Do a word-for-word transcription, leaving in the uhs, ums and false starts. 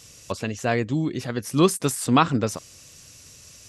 Wenn ich sage: „Du, ich habe jetzt Lust, das zu machen“, das